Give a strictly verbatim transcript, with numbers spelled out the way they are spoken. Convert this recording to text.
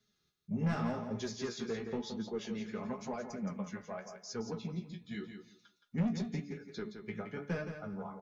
Now, just yesterday, I posted the question, if you're not writing, you're not revising. So what you need to do, you need to pick, to pick up your pen and write.